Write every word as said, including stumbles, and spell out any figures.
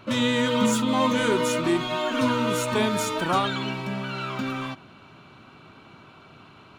Nils lång ödslig brostenstrand.